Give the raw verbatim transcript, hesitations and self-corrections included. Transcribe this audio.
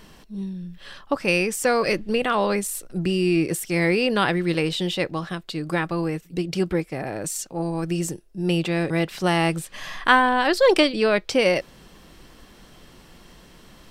Mm. Okay, so it may not always be scary. Not every relationship will have to grapple with big deal breakers or these major red flags. Uh, I just want to get your tip.